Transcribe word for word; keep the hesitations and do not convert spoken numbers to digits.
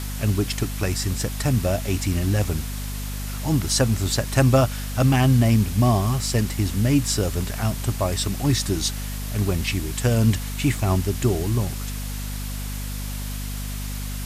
and which took place in September eighteen eleven. On the seventh of September, a man named Ma sent his maidservant out to buy some oysters, and when she returned, she found the door locked.